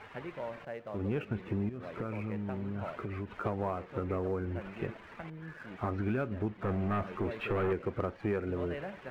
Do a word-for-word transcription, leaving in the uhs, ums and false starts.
Внешность у нее, скажем, мягко жутковата довольно-таки, а взгляд будто насквозь человека просверливает.